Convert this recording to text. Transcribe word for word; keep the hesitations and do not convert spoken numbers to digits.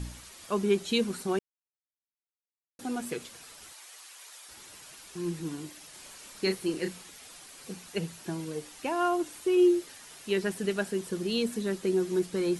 objetivo, sonho farmacêutica. Uhum. E assim, é, é tão legal, sim. E eu já estudei bastante sobre isso, já tenho alguma experiência